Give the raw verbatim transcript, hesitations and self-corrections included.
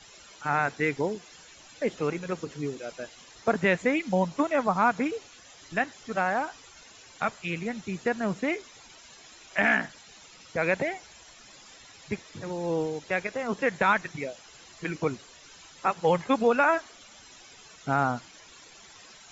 हाँ देखो, स्टोरी में तो कुछ भी हो जाता है। पर जैसे ही मोन्टू ने वहां भी लंच चुराया, अब एलियन टीचर ने उसे क्या कहते हैं, वो क्या कहते हैं, उसे डांट दिया। बिल्कुल। अब मोन्टू बोला, हाँ